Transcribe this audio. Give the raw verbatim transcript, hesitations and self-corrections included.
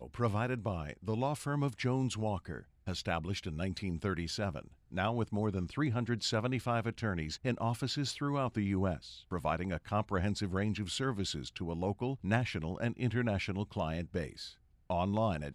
Provided by the law firm of Jones Walker, established in nineteen thirty-seven, now with more than three hundred seventy-five attorneys in offices throughout the U S, providing a comprehensive range of services to a local, national, and international client base. Online at